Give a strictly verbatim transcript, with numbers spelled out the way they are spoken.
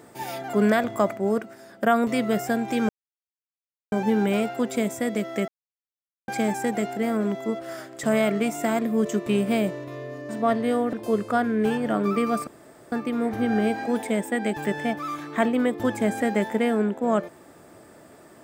कुणाल कपूर रंग दी बसंती मूवी में कुछ ऐसे देखते कुछ ऐसे देख रहे हैं। उनको छियालीस साल हो चुकी है। बॉलीवुड कुलकर्णी रंग दी बसंती मूवी में कुछ ऐसे देखते थे। हाल ही में कुछ ऐसे देख रहे हैं। उनको